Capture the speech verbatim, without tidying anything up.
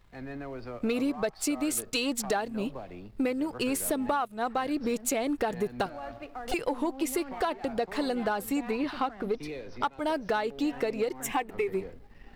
ਮੇਰੇ ਬੱਚੇ ਦੇ ਸਟੇਜ ਡਰ ਨੇ ਮੈਨੂੰ ਇਸ ਸੰਭਾਵਨਾ ਬਾਰੇ ਬੇਚੈਨ ਕਰ ਦਿੱਤਾ ਕਿ ਉਹ ਕਿਸੇ ਘੱਟ ਦਖਲਅੰਦਾਜ਼ੀ ਦੇ ਹੱਕ ਵਿੱਚ ਆਪਣਾ ਗਾਇਕੀ ਕਰੀਅਰ ਛੱਡ ਦੇਵੇ।